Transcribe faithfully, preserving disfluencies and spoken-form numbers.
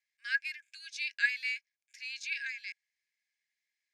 मागीर टू जी आयलें, थ्री जी आयलें.